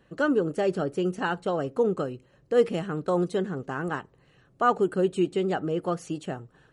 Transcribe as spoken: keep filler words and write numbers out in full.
金融制裁政策作為工具，對其行動進行打壓，包括拒絕進入美國市場，